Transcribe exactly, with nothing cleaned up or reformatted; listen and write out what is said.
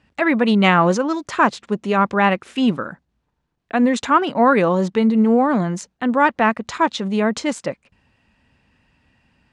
Everybody now is a little touched with the operatic fever. And there's Tommy Oriole has been to New Orleans and brought back a touch of the artistic.